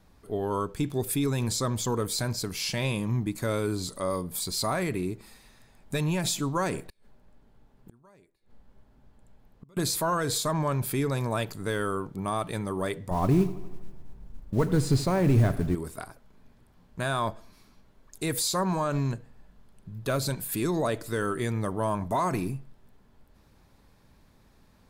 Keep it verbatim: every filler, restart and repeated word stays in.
or people feeling some sort of sense of shame because of society, then yes, you're right. You're right. But as far as someone feeling like they're not in the right body, what does society have to do with that? Now, if someone doesn't feel like they're in the wrong body,